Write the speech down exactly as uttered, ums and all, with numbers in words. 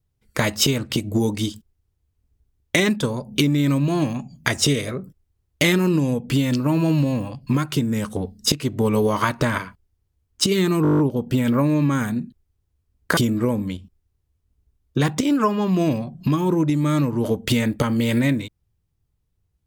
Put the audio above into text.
kacel ki gwogi. Ento i nino mo acel en onongo pien romo mo ma kineko ci kibolo woko ata, ci en oruko pien romo man ka kin romi. Latin romo mo ma orudi man oruko pien pa mine-ni